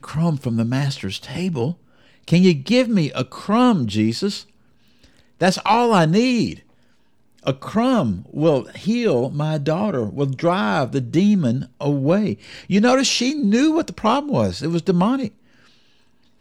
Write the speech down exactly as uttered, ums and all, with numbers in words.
crumb from the master's table. Can you give me a crumb, Jesus? That's all I need. A crumb will heal my daughter, will drive the demon away. You notice she knew what the problem was. It was demonic.